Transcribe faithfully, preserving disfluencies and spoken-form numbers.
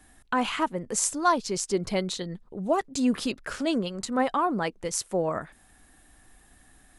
I haven't the slightest intention. What do you keep clinging to my arm like this for?